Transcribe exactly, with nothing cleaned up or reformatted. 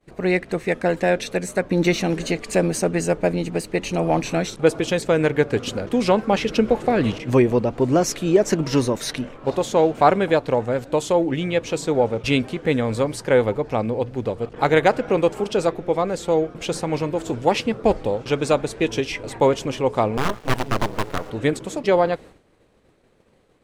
Projektów jak L T E czterysta pięćdziesiąt, gdzie chcemy sobie zapewnić bezpieczną łączność. Bezpieczeństwo energetyczne. Tu rząd ma się z czym pochwalić. Wojewoda podlaski Jacek Brzozowski. Bo to są farmy wiatrowe, to są linie przesyłowe dzięki pieniądzom z Krajowego Planu Odbudowy. Agregaty prądotwórcze zakupowane są przez samorządowców właśnie po to, żeby zabezpieczyć społeczność lokalną. Więc to są działania